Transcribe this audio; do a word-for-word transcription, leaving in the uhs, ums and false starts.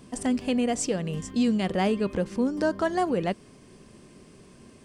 pasan generaciones y un arraigo profundo con la abuela